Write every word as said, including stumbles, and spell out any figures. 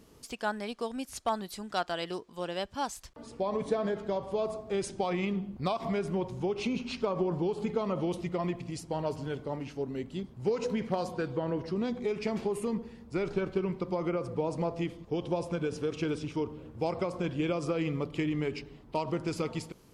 Ոստիկանների կողմից սպանություն կատարելու որևէ փաստ։ Սպանության հետ կապված այս պահին նախ մեզ մոտ ոչինչ չկա, որ ոստիկանը ոստիկանի պիտի սպանած լիներ կամ ինչ-որ մեկի, ոչ մի փաստ այդ բանով չունենք, ել չեմ խոսում ձեր թերթերում տպագրած բազմաթիվ հոդվածներ ես վերջերս ինչ-որ վարկածներ երազային մտքերի մեջ տարբեր տեսակի